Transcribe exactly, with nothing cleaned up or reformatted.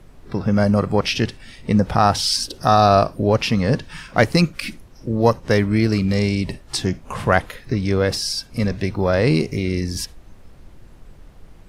people who may not have watched it in the past are watching it. I think what they really need to crack the U S in a big way is